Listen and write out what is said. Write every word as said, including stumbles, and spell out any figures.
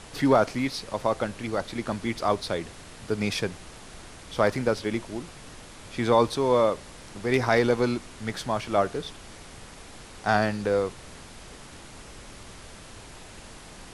few athletes of our country who actually competes outside the nation. So I think that's really cool. She's also a very high level mixed martial artist, and uh,